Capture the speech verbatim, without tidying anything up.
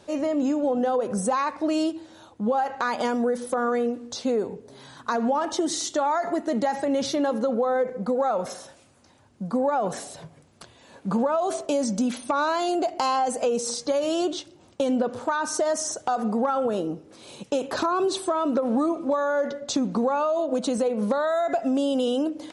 them, you will know exactly what I am referring to. I want to start with the definition of the word growth. Growth. Growth is defined as a stage in the process of growing. It comes from the root word to grow, which is a verb meaning